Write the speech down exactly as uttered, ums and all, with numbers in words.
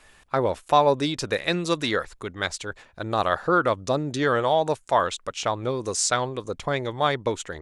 I will follow thee to the ends of the earth, good master, and not a herd of dun deer in all the forest but shall know the sound of the twang of my bowstring.